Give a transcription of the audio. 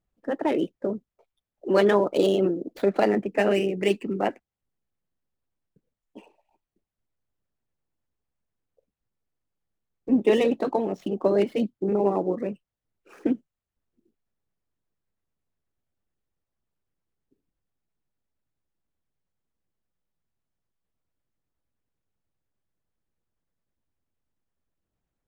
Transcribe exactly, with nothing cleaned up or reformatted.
¿Qué otra he visto? Bueno, em, soy fanática de Breaking Bad. Yo la he visto como cinco veces y no me aburre.